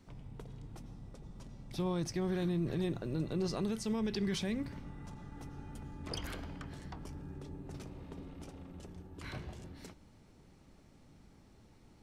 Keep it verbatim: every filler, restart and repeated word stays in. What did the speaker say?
So, jetzt gehen wir wieder in, den, in, den, in das andere Zimmer mit dem Geschenk.